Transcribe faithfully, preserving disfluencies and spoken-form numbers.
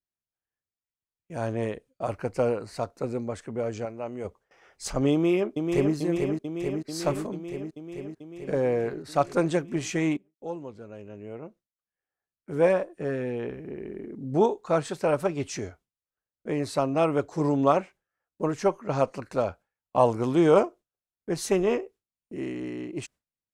Yani arkada sakladığım başka bir ajandam yok. Samimiyim, temizim, temiz, temiz, safım, temiz, temiz, temiz, e, saklanacak bir şey olmadığına inanıyorum. Ve e, bu karşı tarafa geçiyor. Ve insanlar ve kurumlar bunu çok rahatlıkla algılıyor ve seni e,